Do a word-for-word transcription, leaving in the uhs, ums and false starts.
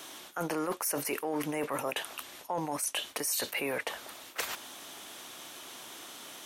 and the looks of the old neighbourhood almost disappeared.